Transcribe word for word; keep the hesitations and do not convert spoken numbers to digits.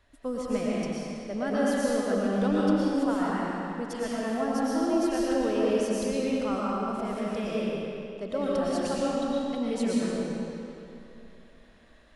Both met. The mothers were of an indomitable fire, which had once wholly swept away the subdued calm of every day. The daughters troubled and miserable.